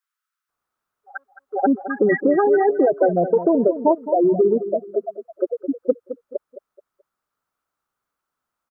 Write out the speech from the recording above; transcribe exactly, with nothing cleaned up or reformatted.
でも、基本のやつだったら、ほとんどパスがゆでるしか